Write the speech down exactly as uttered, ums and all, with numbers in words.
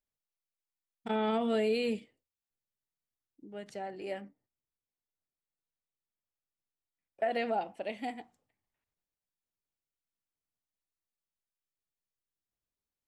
हाँ वही। बचा लिया। अरे बाप रे।